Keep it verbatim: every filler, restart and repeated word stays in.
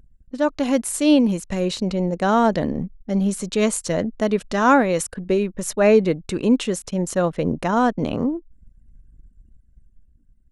The doctor had seen his patient in the garden, and he suggested that if Darius could be persuaded to interest himself in gardening,